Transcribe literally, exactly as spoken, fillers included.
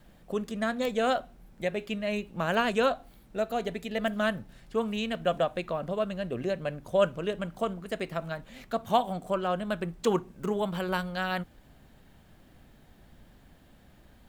คุณกินน้ำเยอะๆอย่าไปกินไอ้หม่าล่าเยอะแล้วก็อย่าไปกินอะไรมันๆช่วงนี้เนี่ยดรอปๆไปก่อนเพราะว่าไม่งั้นเดี๋ยวเลือดมันข้นพอเลือดมันข้นมันก็จะไปทำงานกระเพาะของคนเราเนี่ยมันเป็นจุดรวมพลังงาน